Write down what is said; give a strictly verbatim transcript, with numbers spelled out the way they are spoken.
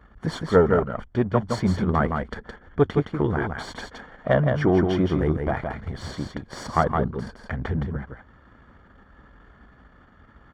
This grown-up did not seem to like it, but he collapsed, and Georgie lay back in his seat, silent and in breath.